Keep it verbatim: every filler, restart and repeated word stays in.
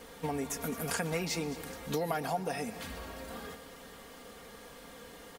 helemaal niet. Een, een genezing door mijn handen heen.